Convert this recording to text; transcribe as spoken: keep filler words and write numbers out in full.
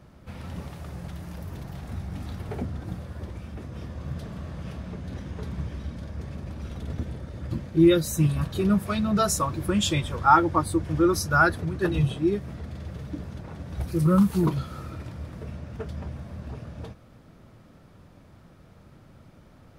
E assim, aqui não foi inundação, aqui foi enchente. A água passou com velocidade, com muita energia, quebrando tudo.